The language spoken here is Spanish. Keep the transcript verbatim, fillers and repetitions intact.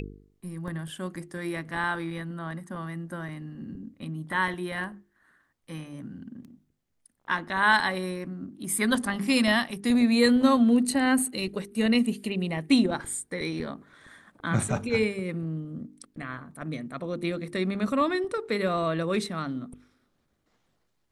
Eh, bueno, yo que estoy acá viviendo en este momento en, en Italia, eh, acá, eh, y siendo extranjera, estoy viviendo muchas eh, cuestiones discriminativas, te digo. Así que, mm, nada, también, tampoco te digo que estoy en mi mejor momento, pero lo voy llevando.